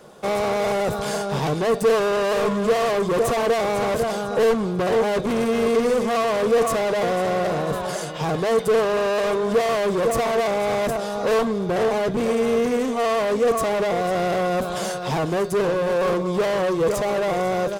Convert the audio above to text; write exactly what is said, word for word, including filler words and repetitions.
همه دنیا یه طرف، ام ابیها یه طرف، همه دنیا یه طرف، ام ابیها یه طرف، همه دنیا یه طرف،